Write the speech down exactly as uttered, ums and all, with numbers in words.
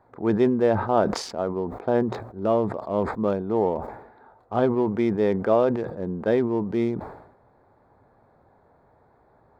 Within their hearts I will plant love of my law. I will be their God, and they will be